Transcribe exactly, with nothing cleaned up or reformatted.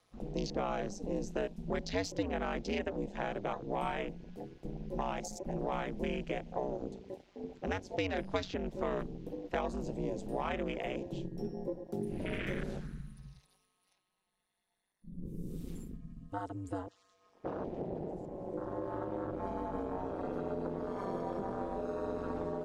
these guys is that we're testing an idea that we've had about why mice and why we get old. And that's been a question for thousands of years. Why do we age? Bottoms up.